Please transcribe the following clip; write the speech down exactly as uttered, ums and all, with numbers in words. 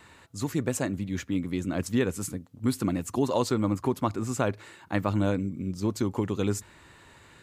so viel besser in Videospielen gewesen als wir. Das ist, müsste man jetzt groß ausführen, wenn man es kurz macht. Es ist halt einfach eine, ein soziokulturelles